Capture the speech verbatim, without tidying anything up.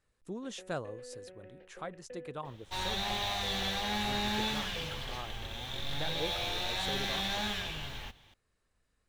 Foolish fellow, says Wendy, tried to stick it on with so hard. He did not. Ah, that woke me, I sewed it on.